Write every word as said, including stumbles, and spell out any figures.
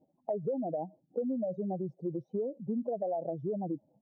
El gènere té només una distribució dintre de la regió mediterrània.